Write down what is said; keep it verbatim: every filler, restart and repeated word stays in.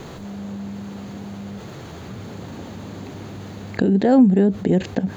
когда умрет берта